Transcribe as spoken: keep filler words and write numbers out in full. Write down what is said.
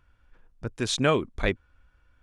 But this note piped